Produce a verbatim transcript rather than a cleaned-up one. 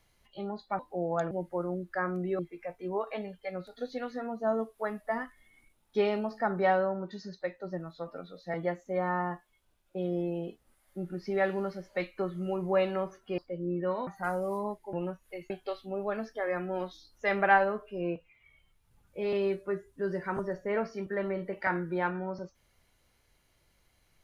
hemos pasado o algo por un cambio significativo en el que nosotros sí nos hemos dado cuenta que hemos cambiado muchos aspectos de nosotros, o sea, ya sea eh, inclusive algunos aspectos muy buenos que he tenido, pasado con unos aspectos muy buenos que habíamos sembrado que eh, pues los dejamos de hacer o simplemente cambiamos